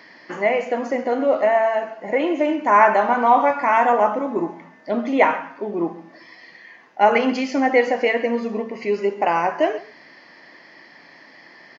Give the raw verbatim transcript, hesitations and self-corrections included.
Né? Estamos tentando uh, reinventar, dar uma nova cara lá para o grupo, ampliar o grupo. Além disso, na terça-feira temos o grupo Fios de Prata.